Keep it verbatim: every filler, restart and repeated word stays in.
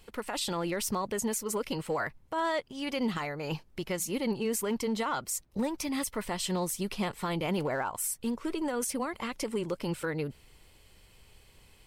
the professional your small business was looking for. But you didn't hire me because you didn't use LinkedIn Jobs. LinkedIn has professionals you can't find anywhere else, including those who aren't actively looking for a new